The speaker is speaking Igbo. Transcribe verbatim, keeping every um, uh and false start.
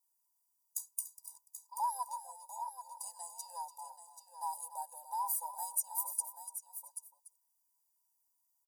Mahadum mbụ nke Naịjirịa bụ na Ibadan n'afọ nineteen forty.